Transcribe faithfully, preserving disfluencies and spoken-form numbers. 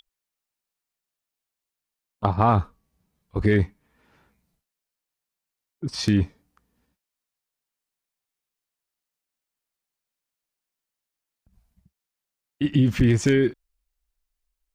Ajá, ok, sí, y, y fíjese,